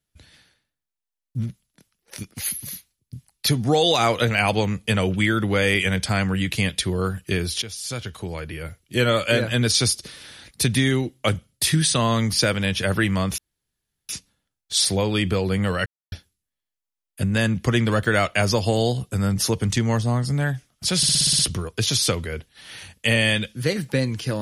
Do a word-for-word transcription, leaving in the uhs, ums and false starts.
to roll out an album in a weird way in a time where you can't tour is just such a cool idea, you know, and, yeah. and it's just to do a two song seven inch every month, slowly building a record and then putting the record out as a whole and then slipping two more songs in there. It's just, it's just so good. And they've been killing